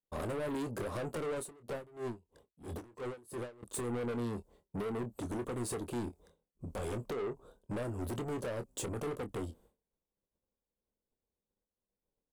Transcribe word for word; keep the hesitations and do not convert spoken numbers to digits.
మానవాళి గ్రహాంతరవాసుల దాడిని ఎదుర్కోవలసి రావచ్చేమోనని నేను దిగులు పడేసరికి భయంతో నా నుదుటి మీద చెమటలు పట్టాయి.